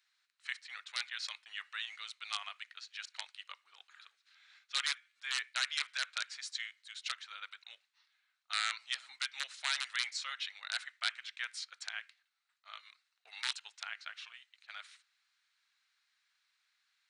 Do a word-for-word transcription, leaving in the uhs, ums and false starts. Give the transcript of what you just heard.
fifteen or twenty or something, your brain goes banana because it just can't keep up with all the results. So the, the idea of DebTex is to, to structure that a bit more. Um, you have a bit more fine-grained searching where every package gets a tag, um, or multiple tags actually. You can have